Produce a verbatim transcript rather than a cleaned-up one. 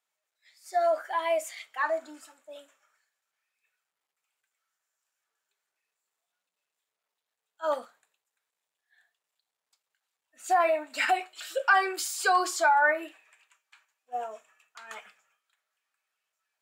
So guys, gotta do something. Oh. Sorry, guys. I'm so sorry. Well, alright.